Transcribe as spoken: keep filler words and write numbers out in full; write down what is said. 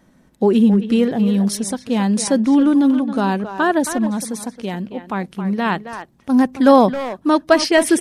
O ihimpil ang iyong sasakyan sa dulo ng lugar para sa mga sasakyan o parking lot. Pangatlo, magpasya sa